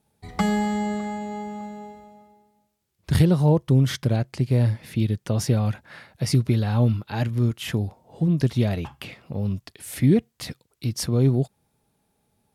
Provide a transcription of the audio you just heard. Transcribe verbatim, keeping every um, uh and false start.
Der Kirchenchor Dunsträttlingen feiert dieses Jahr ein Jubiläum. Er wird schon hundertjährig und führt in zwei Wochen